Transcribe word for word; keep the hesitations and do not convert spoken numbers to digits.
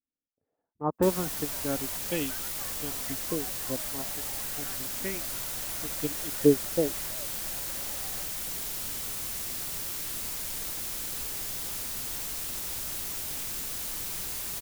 Not everything that is fake can be true, but nothing can be changed until it is so.